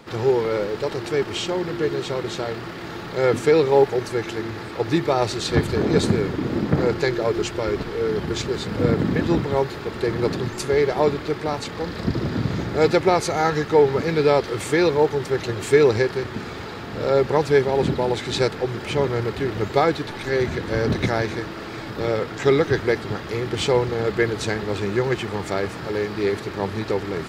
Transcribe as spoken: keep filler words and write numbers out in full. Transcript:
te horen dat er twee personen binnen zouden zijn. Uh, veel rookontwikkeling. Op die basis heeft de eerste uh, tankauto-spuit uh, beslist uh, middelbrand. Dat betekent dat er een tweede auto ter plaatse komt. Uh, ter plaatse aangekomen, inderdaad veel rookontwikkeling, veel hitte. Uh, brandweer heeft alles op alles gezet om de personen natuurlijk naar buiten te krijgen. Uh, te krijgen. Uh, gelukkig bleek er maar één persoon uh, binnen te zijn. Dat was een jongetje van vijf, alleen die heeft de brand niet overleefd.